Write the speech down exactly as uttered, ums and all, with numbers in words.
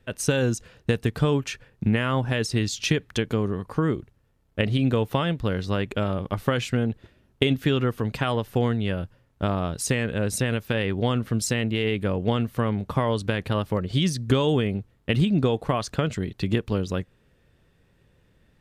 that says that the coach now has his chip to go to recruit, and he can go find players like uh, a freshman infielder from California, uh, San, uh, Santa Fe, one from San Diego, one from Carlsbad, California. He's going, and he can go cross country to get players like.